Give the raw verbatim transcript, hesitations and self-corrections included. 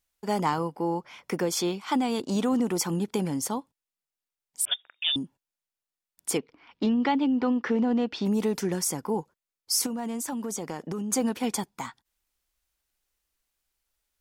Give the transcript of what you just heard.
가 나오고 그것이 하나의 이론으로 정립되면서 즉 인간 행동 근원의 비밀을 둘러싸고 수많은 선구자가 논쟁을 펼쳤다.